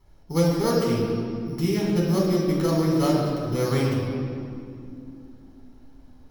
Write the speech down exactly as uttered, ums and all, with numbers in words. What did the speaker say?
When thirteen, Dia had not yet become resigned to the arrangement.